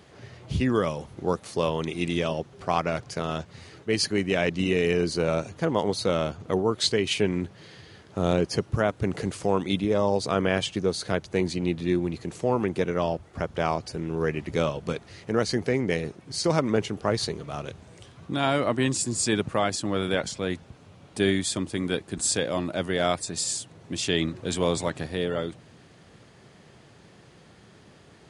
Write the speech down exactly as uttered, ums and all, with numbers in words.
hero workflow and E D L product. Uh, basically, the idea is uh, kind of almost a, a workstation uh, to prep and conform E D Ls, I M A S H, do those types of things you need to do when you conform and get it all prepped out and ready to go. But interesting thing, they still haven't mentioned pricing about it. No, I'd be interested to see the price and whether they actually do something that could sit on every artist's machine as well as like a hero